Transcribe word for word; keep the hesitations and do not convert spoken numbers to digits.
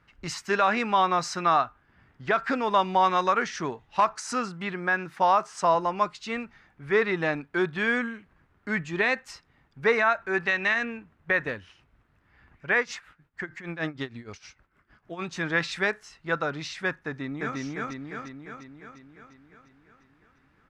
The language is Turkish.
İstilahi manasına yakın olan manaları şu: haksız bir menfaat sağlamak için verilen ödül, ücret veya ödenen bedel. Reşv kökünden geliyor. Onun için reşvet ya da rişvet de deniyor. deniyor, deniyor, deniyor, deniyor, deniyor, deniyor.